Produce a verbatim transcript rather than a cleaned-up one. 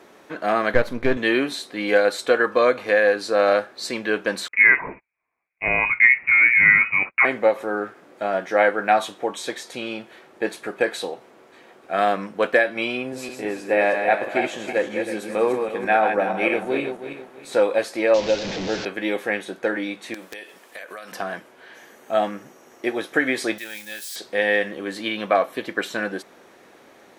Um, I got some good news. The uh, stutter bug has uh, seemed to have been Time buffer uh, driver now supports sixteen bits per pixel. Um, what that means is that applications that use this mode can now run natively, so S D L doesn't convert the video frames to thirty-two bit at runtime. Um, it was previously doing this, and it was eating about fifty percent of this.